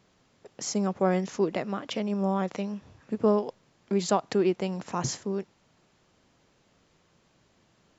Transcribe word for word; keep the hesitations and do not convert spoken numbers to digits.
Singaporean food that much anymore. I think people resort to eating fast food.